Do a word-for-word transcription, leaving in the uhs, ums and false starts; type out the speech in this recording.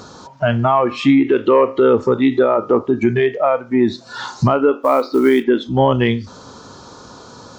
And now she, the daughter Farida, Doctor Junaid Arbi's mother, passed away this morning.